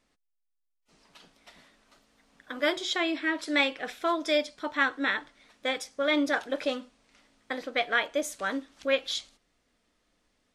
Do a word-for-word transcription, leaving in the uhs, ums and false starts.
I'm going to show you how to make a folded pop-out map that will end up looking a little bit like this one, which